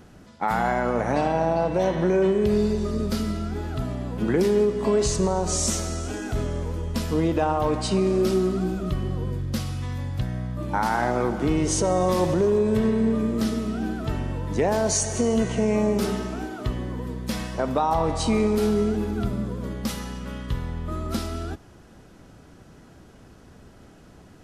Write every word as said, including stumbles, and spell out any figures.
I'll have a blue, blue Christmas without you. I'll be so blue, just thinking about you.